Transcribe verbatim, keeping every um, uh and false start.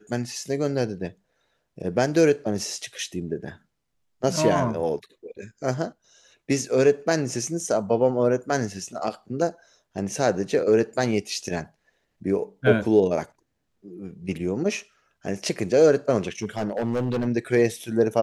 öğretmen lisesine gönder dedi. E, ben de öğretmen lisesi çıkışlıyım dedi. Nasıl yani Aa. oldu böyle? Aha. Biz öğretmen lisesini, babam öğretmen lisesini aklında hani sadece öğretmen yetiştiren bir evet. okul olarak biliyormuş. Hani çıkınca öğretmen olacak. Çünkü hani onların döneminde köy enstitüleri falan